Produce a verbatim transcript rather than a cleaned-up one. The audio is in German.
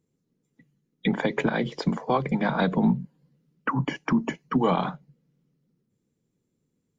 Im Vergleich zum Vorgängeralbum "Dut Dut Dua!